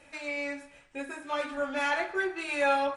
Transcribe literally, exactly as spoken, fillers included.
This is my dramatic reveal.